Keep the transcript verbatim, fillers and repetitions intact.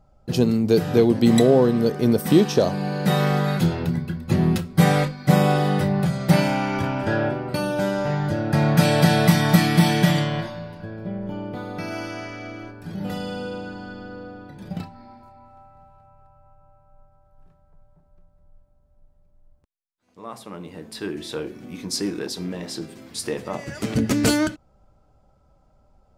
Imagine that there would be more in the in the future. The last one only had two, so you can see that that's a massive step up.